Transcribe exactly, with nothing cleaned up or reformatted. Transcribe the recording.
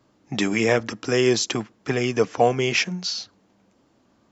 Do we have the players to play the formations?